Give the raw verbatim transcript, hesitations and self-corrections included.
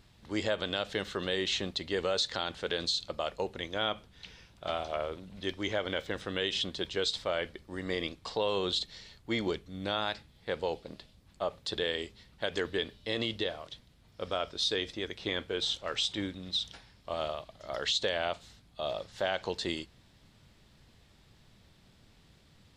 We have enough information to give us confidence about opening up. Uh, did we have enough information to justify remaining closed? We would not have opened up today had there been any doubt about the safety of the campus, our students, uh, our staff, uh, faculty.